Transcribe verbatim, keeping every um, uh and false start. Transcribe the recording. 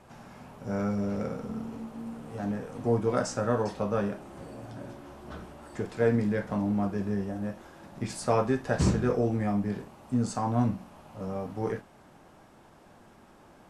Yəni qoyduğu əsərlər ortada. Götürək milli ekonomi modeli, yəni iqtisadi təhsili olmayan bir insanın bu